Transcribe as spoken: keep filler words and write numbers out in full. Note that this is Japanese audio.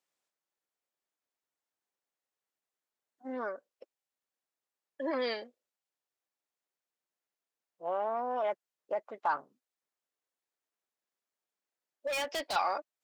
うん。うん。ええ、ややってたん？え、やってた？